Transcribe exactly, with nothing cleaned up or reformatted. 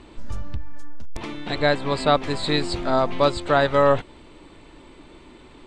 Hi guys, what's up? This is uh, bus driver